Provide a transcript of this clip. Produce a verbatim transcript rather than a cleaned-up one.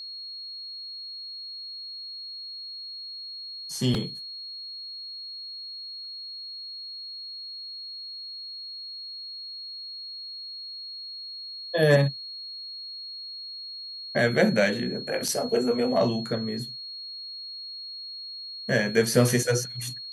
Sim. É, é verdade. Deve ser uma coisa meio maluca mesmo. É, deve ser uma sensação.